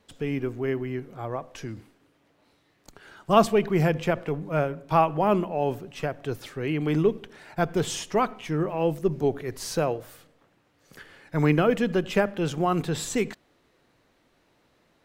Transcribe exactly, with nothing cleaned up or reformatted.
speed of where we are up to. Last week we had chapter uh, part one of chapter three, and we looked at the structure of the book itself. And we noted that chapters one to six